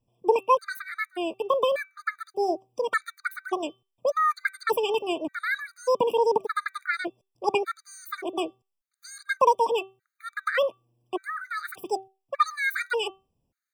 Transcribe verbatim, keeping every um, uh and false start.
Dumagdag, uh, pagdamdam, di, kinatapag na. Asa nga anak nga, di pa nakarihibog na. Maibang, magdam. Tuloy-tuloy na. An, at, sakit. Ang at,